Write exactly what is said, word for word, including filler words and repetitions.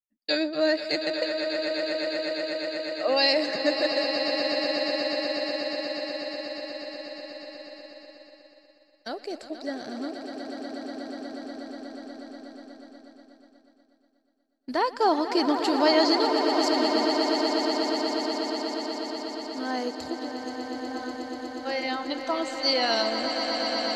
Heu, ouais. Ouais. OK, trop bien. Mmh mh. D'accord, OK, donc tu voyages énormément parce que Ouais, trop bien. Ouais, en même temps, c'est, heu